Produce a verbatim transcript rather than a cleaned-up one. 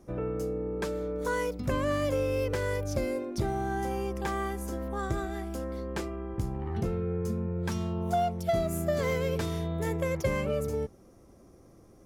I'd pretty much enjoy a glass of wine. Would you say that the days